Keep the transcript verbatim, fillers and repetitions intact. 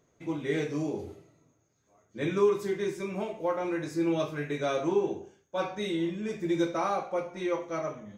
లేదు. నెల్లూరు సిటీ సింహం కోటంరెడ్డి శ్రీనివాసరెడ్డి గారు ప్రతి ఇల్లు తిరుగుతా ప్రతి ఒక్క